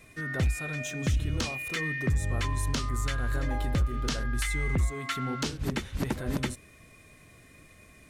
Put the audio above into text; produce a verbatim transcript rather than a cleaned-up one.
дар сарам чӣ мушкило афтоду рӯз ба рӯз мегузара ғаме ки дар дил ба дар бисёр рӯзое ки мо будем беҳтарин